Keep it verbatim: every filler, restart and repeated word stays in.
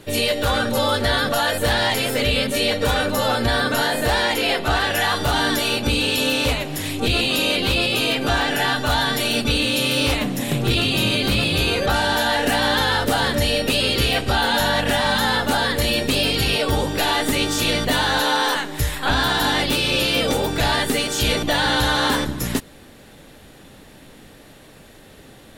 Среди торгу на базаре, среди торгу на базаре барабаны бей, или барабаны бей, или барабаны били, барабаны били, указы чита, али указы чита.